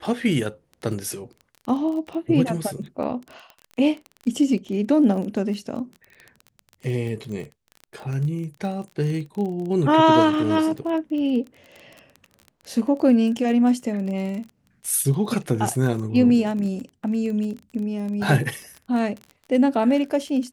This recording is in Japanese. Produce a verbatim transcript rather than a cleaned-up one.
パフィーやったんですよ。ああ、パフィーだったん覚えてます？ですか？え、一時期どんな歌でした？えーとね、カニ食べ行こうの曲だったと思うんですああー、けど、パフィー。すごく人気ありましたよね。すごかったであ、すね、あの頃。弓、網、網弓、弓、網で。はい。はい。で、なんかアメリカ進出